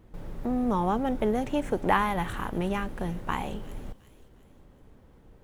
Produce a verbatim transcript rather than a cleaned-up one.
หมอว่ามันเป็นเรื่องที่ฝึกได้แหละค่ะไม่ยากเกินไป